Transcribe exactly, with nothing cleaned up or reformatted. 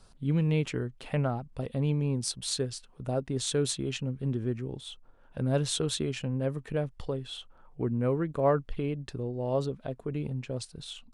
Human nature cannot by any means subsist without the association of individuals, and that association never could have place were no regard paid to the laws of equity and justice.